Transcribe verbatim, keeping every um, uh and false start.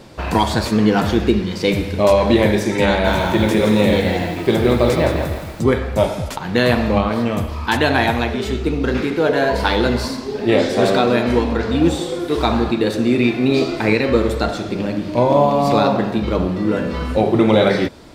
proses menjelang syuting biasanya gitu. Oh, behind the scene-nya, nah, film-filmnya ya. Iya. Film-film tahun ini apa? Gue, nah. ada yang banyak. Ada nggak yang lagi syuting berhenti itu ada Silence. Yeah, terus kalau yang gue produce tuh Kamu Tidak Sendiri. Ini akhirnya baru start syuting lagi. Oh. Setelah berhenti berapa bulan. Oh, udah mulai lagi.